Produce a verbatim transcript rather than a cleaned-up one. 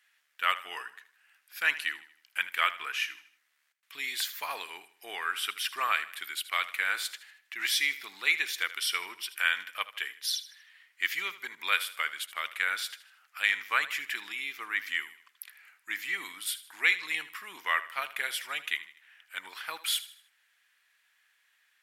dot org. Thank you, and God bless you. Please follow or subscribe to this podcast to receive the latest episodes and updates. If you have been blessed by this podcast, I invite you to leave a review. Reviews greatly improve our podcast ranking and will help spread